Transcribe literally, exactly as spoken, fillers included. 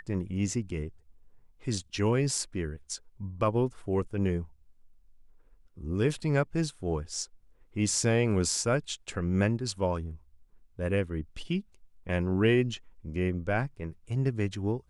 and easy gait, his joyous spirits bubbled forth anew. Lifting up his voice, he sang with such tremendous volume that every peak and ridge gave back an individual